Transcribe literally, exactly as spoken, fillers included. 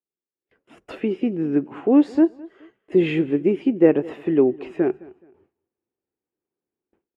Teṭṭef-it-id deg ufus, tejbed-it-id ɣer teflukt.